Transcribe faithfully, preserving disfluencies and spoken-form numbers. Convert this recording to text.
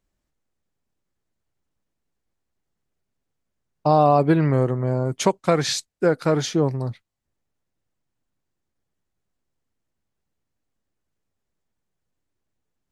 Aa, bilmiyorum ya. Çok karış karışıyor onlar.